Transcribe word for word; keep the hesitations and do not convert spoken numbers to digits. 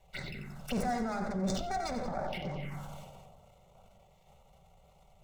디자이너한테는 신뢰를 것 같아요.